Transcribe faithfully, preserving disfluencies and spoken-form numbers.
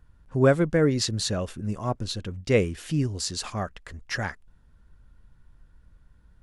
Whoever buries himself in the opposite of day feels his heart contract.